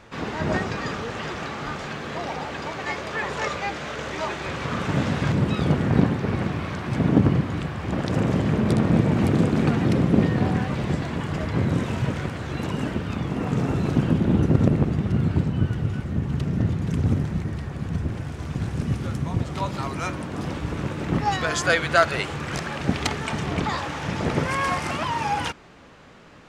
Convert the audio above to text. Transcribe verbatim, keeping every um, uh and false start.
Better stay with Daddy.